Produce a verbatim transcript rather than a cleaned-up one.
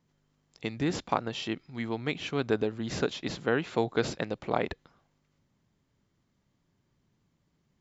In this partnership we will make sure that the research is very focused and applied.